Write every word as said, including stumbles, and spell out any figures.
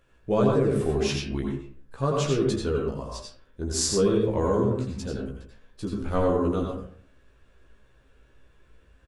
Why therefore should we, contrary to their laws, enslave our own contentment to the power of another?